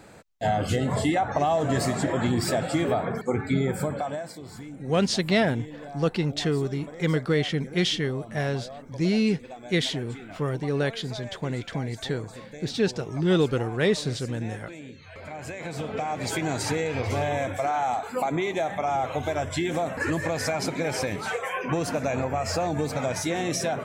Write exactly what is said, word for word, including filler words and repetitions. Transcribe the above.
A gente aplaude esse tipo de iniciativa porque fortalece os vínculos. Once again, looking to the immigration issue as the issue for the elections in twenty twenty-two. There's just a little bit of racism in there. Trazer resultados financeiros, né, para a família, para a cooperativa, num processo crescente. Busca da inovação, busca da ciência.